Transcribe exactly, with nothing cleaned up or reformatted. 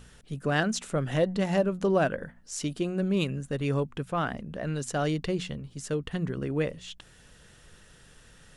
He glanced from head to head of the letter, seeking the means that he hoped to find, and the salutation he so tenderly wished.